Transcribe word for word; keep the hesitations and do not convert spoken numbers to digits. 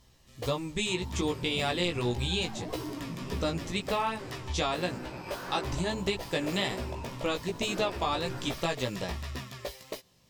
गंभीर चोटें आह्ले रोगियें च तंत्रिका चालन अध्ययन दे कन्नै प्रगति दा पालन कीता जंदा ऐ।